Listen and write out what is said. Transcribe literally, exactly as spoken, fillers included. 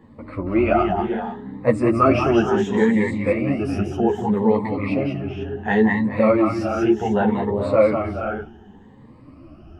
a career. As emotional as this journey has been, the support from the Royal Commission and those people that have also